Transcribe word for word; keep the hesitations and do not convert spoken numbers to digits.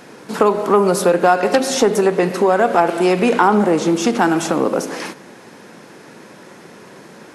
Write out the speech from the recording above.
პროგნოზს ვერ გააკეთებს, შეძლებენ თუ არა პარტიები ამ რეჟიმში თანამშრომლობას.